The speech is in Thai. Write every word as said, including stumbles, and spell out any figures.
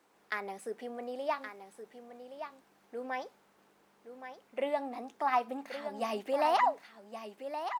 อ่านหนังสือพิมพ์วันนี้หรือยังอ่านหนังสือพิมพ์วันนี้หรือยังรู้ไหมรู้ไหมเรื่องนั้นกลายเป็นข่าวใหญ่ไปแล้วข่าวใหญ่ไปแล้ว